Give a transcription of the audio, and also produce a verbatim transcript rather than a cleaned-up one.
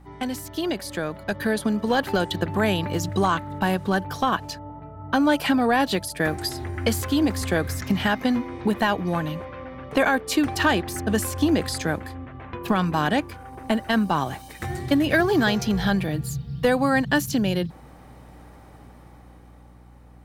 An ischemic stroke occurs when blood flow to the brain is blocked by a blood clot. Unlike hemorrhagic strokes, ischemic strokes can happen without warning. There are two types of ischemic stroke, thrombotic and embolic. In the early nineteen hundreds, there were an estimated